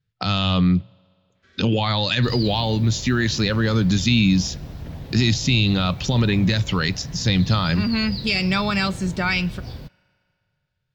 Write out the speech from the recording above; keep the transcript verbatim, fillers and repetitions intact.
Um, while every, while mysteriously every other disease is seeing uh, plummeting death rates at the same time. Mm-hmm. Yeah, no one else is dying from